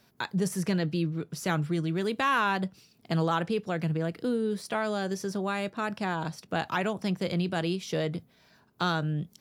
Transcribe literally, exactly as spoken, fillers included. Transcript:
this is going to be sound really, really bad. And a lot of people are going to be like, ooh, Starla, this is a Y A podcast. But I don't think that anybody should um,